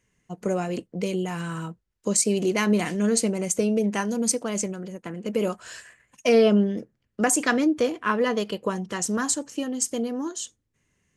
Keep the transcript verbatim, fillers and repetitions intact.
probabil- de la posibilidad, mira, no lo sé, me la estoy inventando, no sé cuál es el nombre exactamente, pero em, básicamente habla de que cuantas más opciones tenemos,